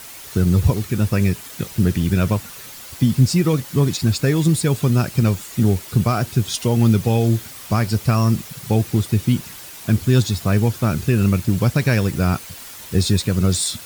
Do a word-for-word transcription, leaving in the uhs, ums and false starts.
in the world kind of thing, maybe even ever. But you can see Rogic kind of styles himself on that kind of, you know, combative, strong on the ball, bags of talent, ball close to feet, and players just thrive off that. And playing in the midfield with a guy like that is just giving us